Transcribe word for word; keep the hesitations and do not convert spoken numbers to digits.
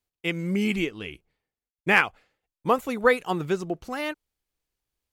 immediately. Now, monthly rate on the Visible plan,